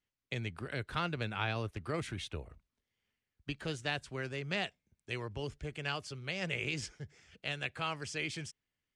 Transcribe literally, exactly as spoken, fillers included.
in the uh, condiment aisle at the grocery store because that's where they met. They were both picking out some mayonnaise, and the conversations